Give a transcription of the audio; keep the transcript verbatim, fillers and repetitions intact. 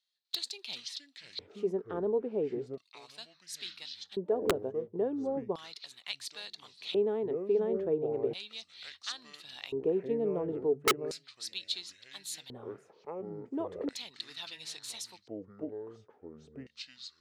Just in case. Just in case. She's an animal behaviourist, author, speaker, and dog lover, known worldwide as an expert on canine and feline training and behaviour, and for her engaging and knowledgeable books, speeches, and seminars. Not content with having a successful books, speeches,